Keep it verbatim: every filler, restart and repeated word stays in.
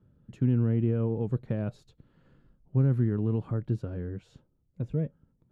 TuneIn Radio, Overcast, whatever your little heart desires. That's right.